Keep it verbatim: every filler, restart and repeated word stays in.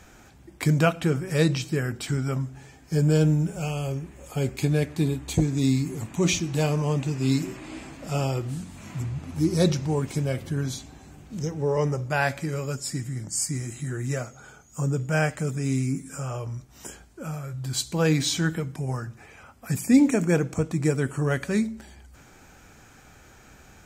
conductive edge there to them, and then uh, I connected it to the, pushed it down onto the, uh, the, the edge board connectors that were on the back here. Let's see if you can see it here. Yeah, on the back of the um, uh, display circuit board. I think I've got it put together correctly.